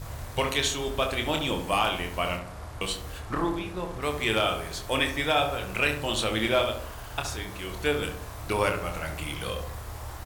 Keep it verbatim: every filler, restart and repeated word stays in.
porque su patrimonio vale para nosotros. Rubido Propiedades, honestidad, responsabilidad, hacen que usted duerma tranquilo.